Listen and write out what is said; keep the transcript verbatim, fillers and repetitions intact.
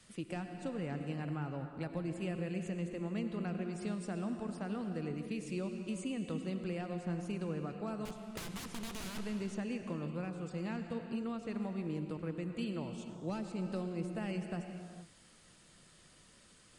sobre alguien armado. La policía realiza en este momento una revisión salón por salón del edificio y cientos de empleados han sido evacuados con orden de salir con los brazos en alto y no hacer movimientos repentinos. Washington está esta